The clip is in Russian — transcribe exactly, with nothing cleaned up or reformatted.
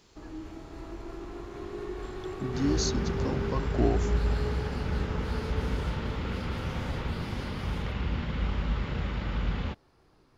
десять колпаков.